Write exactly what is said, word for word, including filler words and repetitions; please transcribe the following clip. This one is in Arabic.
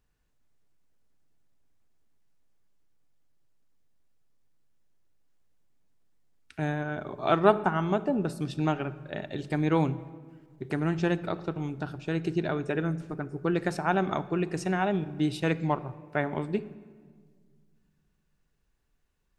آه، قربت عامة بس مش المغرب، آه، الكاميرون. الكاميرون شارك أكتر من منتخب، شارك كتير قوي تقريبا، فكان في كل كأس عالم أو كل كأسين عالم بيشارك مرة، فاهم قصدي؟